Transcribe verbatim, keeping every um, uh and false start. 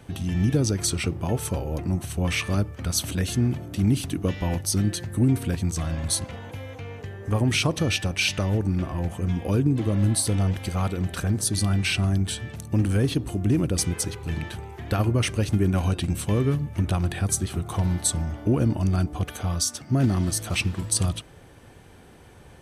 Die niedersächsische Bauverordnung vorschreibt, dass Flächen, die nicht überbaut sind, Grünflächen sein müssen. Warum Schotter statt Stauden auch im Oldenburger Münsterland gerade im Trend zu sein scheint und welche Probleme das mit sich bringt, darüber sprechen wir in der heutigen Folge und damit herzlich willkommen zum O M Online Podcast. Mein Name ist Kaschen Duzat.